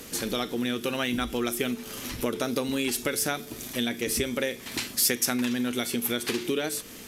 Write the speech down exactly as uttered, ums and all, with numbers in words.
En toda la comunidad autónoma hay una población, por tanto, muy dispersa, en la que siempre se echan de menos las infraestructuras.